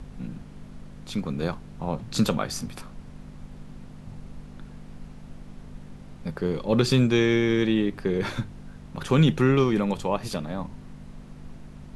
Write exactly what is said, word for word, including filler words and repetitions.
음, 친구인데요. 어, 진짜 맛있습니다. 네, 그 어르신들이 그 막 조니 블루 이런 거 좋아하시잖아요.